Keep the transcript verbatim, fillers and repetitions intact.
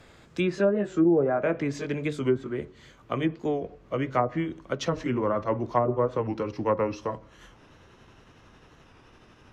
तीसरा दिन शुरू हो जाता है। तीसरे दिन की सुबह सुबह अमित को अभी काफ़ी अच्छा फील हो रहा था, बुखार वुखार सब उतर चुका था उसका।